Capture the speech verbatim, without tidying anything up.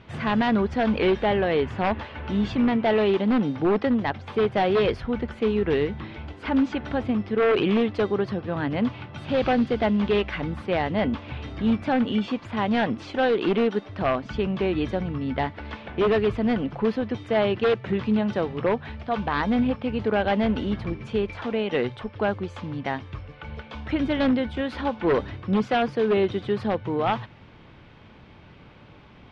사만 오천일 달러에서 이십만 달러에 이르는 모든 납세자의 소득세율을 삼십 퍼센트로 일률적으로 적용하는 세 번째 단계 감세안은 이천이십사년 칠월 일일부터 시행될 예정입니다. 일각에서는 고소득자에게 불균형적으로 더 많은 혜택이 돌아가는 이 조치의 철회를 촉구하고 있습니다. 퀸즐랜드주 서부, 뉴사우스웨일즈주 서부와